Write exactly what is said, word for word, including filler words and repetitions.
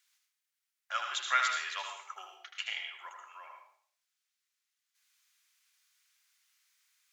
Elvis Presley is often called the king of rock and roll.